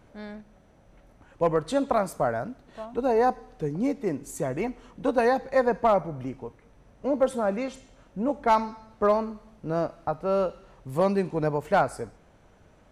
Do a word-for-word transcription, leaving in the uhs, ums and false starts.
Po për qenë transparent, do të jap të njëjtin sqarim, do të jap edhe para publikut. Unë personalisht nuk kam pronë në atë vendin ku ne po flasim.